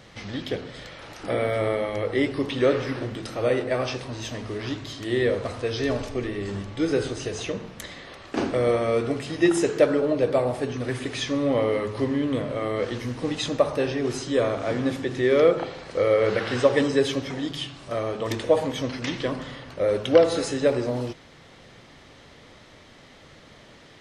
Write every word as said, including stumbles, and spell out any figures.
public, euh, et copilote du groupe de travail R H et Transition écologique qui est partagé entre les, les deux associations. Euh, donc l'idée de cette table ronde, elle part en fait d'une réflexion euh, commune euh, et d'une conviction partagée aussi à, à U N F P T E, euh, bah, que les organisations publiques, euh, dans les trois fonctions publiques, hein, euh, doivent se saisir des enjeux